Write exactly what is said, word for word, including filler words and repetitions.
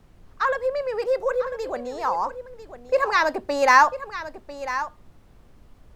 อ้าวแล้วพี่ไม่มีวิธีพูดที่มันดีกว่านี้หรอพี่ทำงานมากี่ปีแล้วพี่ทำงานมากี่ปีแล้ว